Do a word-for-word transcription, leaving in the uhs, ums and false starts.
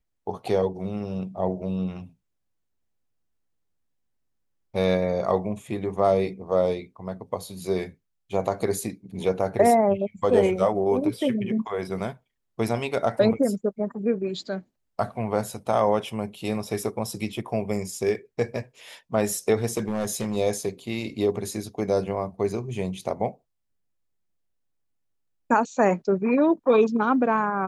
porque algum, algum, é, algum filho vai, vai, como é que eu posso dizer? Já está crescido, já tá É, crescido, eu pode sei. ajudar o Eu outro, esse tipo de entendo. coisa, né? Pois, amiga, a Eu entendo conversa, seu ponto de vista. a conversa tá ótima aqui. Não sei se eu consegui te convencer, mas eu recebi um S M S aqui e eu preciso cuidar de uma coisa urgente, tá bom? Tá certo, viu? Pois um abraço.